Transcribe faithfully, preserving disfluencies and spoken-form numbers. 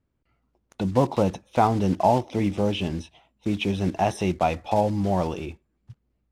The booklet, found in all three versions, features an essay by Paul Morley.